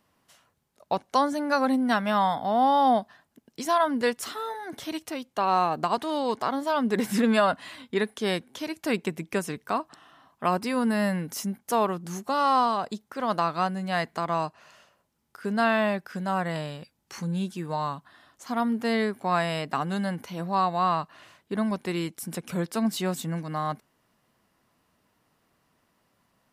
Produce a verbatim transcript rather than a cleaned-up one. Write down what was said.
어떤 생각을 했냐면 어, 이 사람들 참 캐릭터 있다. 나도 다른 사람들이 들으면 이렇게 캐릭터 있게 느껴질까? 라디오는 진짜로 누가 이끌어 나가느냐에 따라 그날 그날의 분위기와 사람들과의 나누는 대화와 이런 것들이 진짜 결정 지어지는구나.